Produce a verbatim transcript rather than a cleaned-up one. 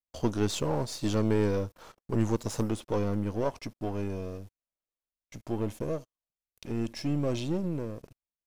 progression. Si jamais euh, au niveau de ta salle de sport il y a un miroir, tu pourrais, euh, tu pourrais le faire. Et tu imagines,